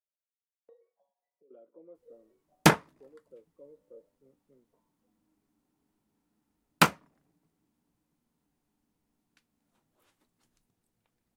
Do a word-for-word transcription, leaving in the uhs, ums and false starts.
Hola, ¿cómo están? ¿Cómo estás? ¿Cómo estás? Mm, mm.